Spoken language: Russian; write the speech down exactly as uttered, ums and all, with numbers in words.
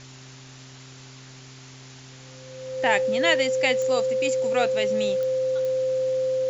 так не надо искать слов ты письку в рот возьми